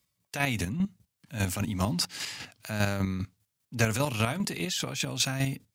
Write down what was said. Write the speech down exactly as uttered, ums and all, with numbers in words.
tijden uh, van iemand... Um, er wel ruimte is, zoals je al zei...